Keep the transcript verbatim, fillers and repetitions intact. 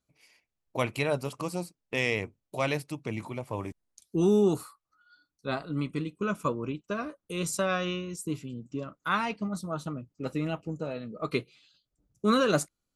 Cualquiera de las dos cosas, eh, ¿cuál es tu película favorita? Uf, la- mi película favorita, esa es definitiva. Ay, ¿cómo se llama? Se me- La tenía en la punta de la lengua. Ok, una de las